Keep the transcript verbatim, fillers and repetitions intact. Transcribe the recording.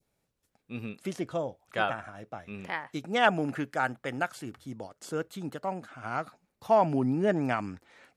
ฟิสิคอลที่ตาหายไปอีกแง่มุมคือการเป็นนักสืบคีย์บอร์ดเซิร์ชชิ่งจะต้องหาข้อมูลเงื่อนงำ